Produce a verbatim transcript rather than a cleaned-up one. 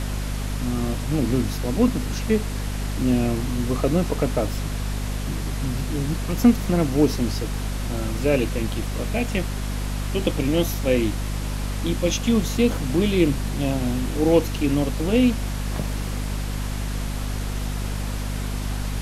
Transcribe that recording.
ну, люди свободно пришли в выходной покататься. Процентов, наверное, восемьдесят взяли коньки в прокате, кто-то принес свои. И почти у всех были уродские Нортвей.